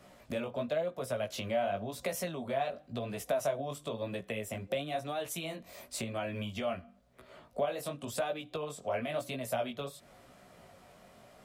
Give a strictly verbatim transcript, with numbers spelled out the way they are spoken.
De lo contrario, pues a la chingada. Busca ese lugar donde estás a gusto, donde te desempeñas no al cien, sino al millón. ¿Cuáles son tus hábitos? O al menos tienes hábitos.